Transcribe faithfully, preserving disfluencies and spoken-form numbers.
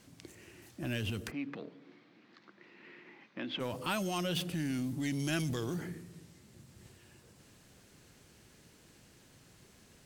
and as a people. And so I want us to remember